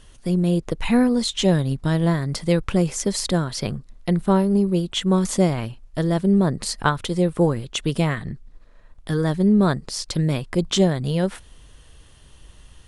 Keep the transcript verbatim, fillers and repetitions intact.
They made the perilous journey by land to their place of starting and finally reached Marseille eleven months after their voyage began. Eleven months to make a journey of